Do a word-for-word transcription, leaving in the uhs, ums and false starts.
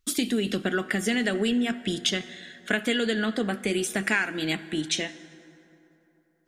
sostituito per l'occasione da Winnie Appice, fratello del noto batterista Carmine Appice.